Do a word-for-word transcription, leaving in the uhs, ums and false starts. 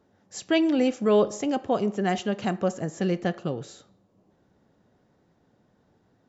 Springleaf Road Singapore International Campus and Seletar Close